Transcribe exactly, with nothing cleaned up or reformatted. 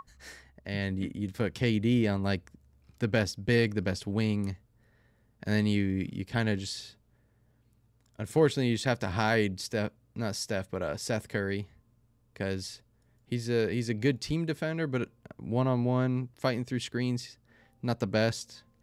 and you'd put K D on like the best big, the best wing, and then you you kind of just, unfortunately, you just have to hide Steph, not Steph, but uh, Seth Curry, because he's a he's a good team defender, but one on one fighting through screens, not the best.